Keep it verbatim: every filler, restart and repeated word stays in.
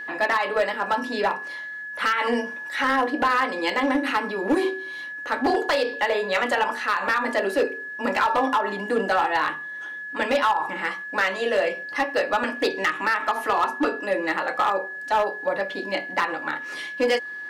ก็ได้ด้วยนะคะบางทีแบบทานข้าวที่บ้านอย่างเงี้ยนั่งนั่งทานอยู่ผักบุ้งติดอะไรอย่างเงี้ยมันจะรำคาญมากมันจะรู้สึกเหมือนกับเอาต้องเอาลิ้นดุลตลอดเวลามันไม่ออกนะคะมานี่เลยถ้าเกิดว่ามันติดหนักมากก็ฟลอสปึกหนึ่งนะคะแล้วก็เอาเจ้าวอเตอร์พิกเนี่ยดันออกมาคือจะ